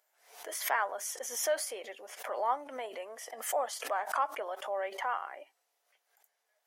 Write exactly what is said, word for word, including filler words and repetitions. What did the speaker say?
This phallus is associated with prolonged matings enforced by a copulatory tie.